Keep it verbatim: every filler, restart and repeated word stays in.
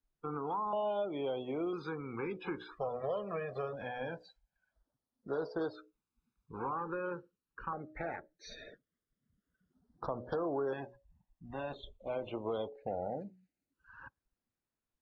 And why we are using matrix for one reason is this is rather compact compared with this algebraic form.